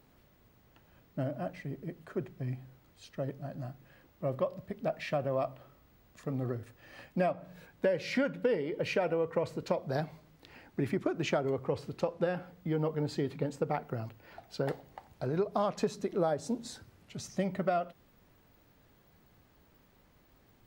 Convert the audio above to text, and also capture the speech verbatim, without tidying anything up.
Now actually it could be straight like that, but I've got to pick that shadow up from the roof. Now there should be a shadow across the top there, but if you put the shadow across the top there, you're not going to see it against the background. So a little artistic license, just think about